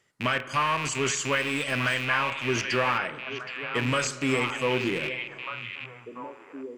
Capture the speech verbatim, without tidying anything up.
My palms were sweaty and my mouth was dry. It must be a phobia.